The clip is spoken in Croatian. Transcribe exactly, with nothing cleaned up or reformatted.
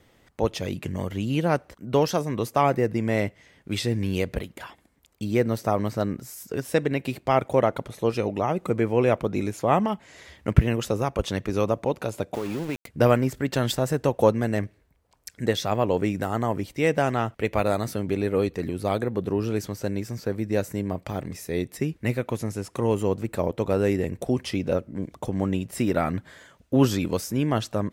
počeo ignorirat. Došao sam do stadija gdje me više nije briga. I jednostavno sam sebi nekih par koraka posložio u glavi koje bi volio podijeli s vama. No prije nego što započne epizoda podcasta koji uvijek da vam ispričam šta se to kod mene dešavalo ovih dana, ovih tjedana. Prije par dana su mi bili roditelji u Zagrebu, družili smo se, nisam se vidio s njima par mjeseci. Nekako sam se skroz odvikao od toga da idem kući, da komuniciram uživo s njima, šta